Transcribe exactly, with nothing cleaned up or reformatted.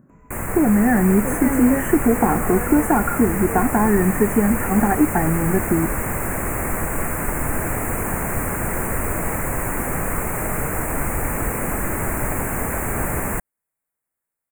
布梅尔尼茨基是图法和哥萨克与鞑靼人之间长达一百年的敌。